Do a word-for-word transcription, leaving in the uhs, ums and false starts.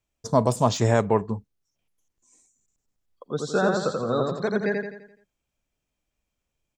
بسمع بسمع شهاب برضو. بس انا بس- أنا فكرت كده.